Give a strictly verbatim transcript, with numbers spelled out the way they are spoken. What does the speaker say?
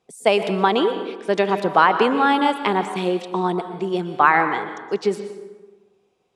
saved money because I don't have to buy bin liners, and I've saved on the environment, which is